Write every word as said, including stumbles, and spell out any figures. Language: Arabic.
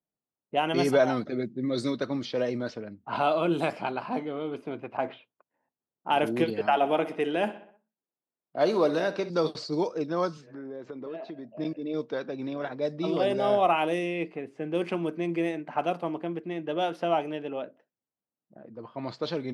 يعني إيه بقى مثلًا لمّا بتبقى مزنوق تاكل من الشرقي مثلًا؟ هاقول لك على حاجة بقى بس ما تضحكش، عارف قُل يا كبدة عم. على بركة الله؟ أيوه اللي هي كبدة والسجق اللي هو الس الساندوتش باتنين جنيه وبتلاتة جنيه والحاجات دي الله والّا ينوّر عليك، الساندوتش أم اتنين جنيه أنت حضرته أمّا كان باتنين ده بقى بسبعة جنيه دلوقتي. ده بخمستاشر جن